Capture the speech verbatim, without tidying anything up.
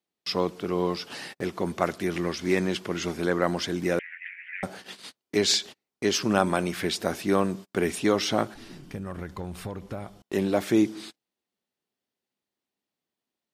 nosotros, el compartir los bienes, por eso celebramos el Día de la Vida. Es, es una manifestación preciosa que nos reconforta en la fe.